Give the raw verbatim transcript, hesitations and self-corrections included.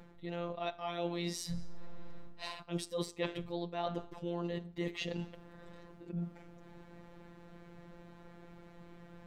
You know, I, I always, I'm still skeptical about the porn addiction.